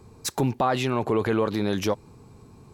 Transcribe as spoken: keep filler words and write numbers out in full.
scompaginano quello che è l'ordine del gioco.